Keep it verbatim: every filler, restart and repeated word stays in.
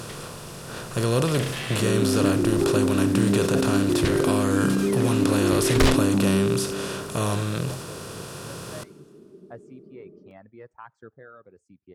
Like a lot of the games that I do play when I do get the time to are one-player or single-player games. Um, a C P A can be a tax preparer, but a C P A